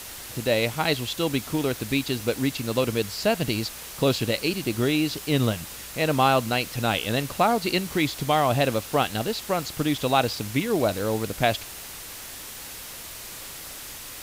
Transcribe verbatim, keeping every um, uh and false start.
today. Highs will still be cooler at the beaches, but reaching the low to mid seventies, closer to eighty degrees inland. And a mild night tonight. And then clouds increase tomorrow ahead of a front. Now, this front's produced a lot of severe weather over the past